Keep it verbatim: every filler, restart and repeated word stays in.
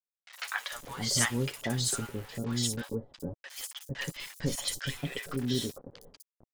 and her voice sank into a solemn whisper. It's pathetically ludicrous.